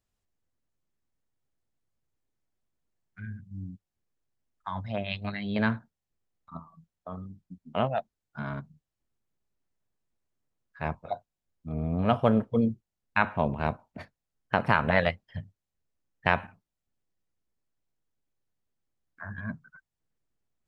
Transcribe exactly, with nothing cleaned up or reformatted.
อืมอืมของแพงอะไรอย่างนี้เนาะอ๋อเออแล้วแบบอ่าครับอืมแล้วคนคุณครับผมครับครับถามได้เลยครับอ่า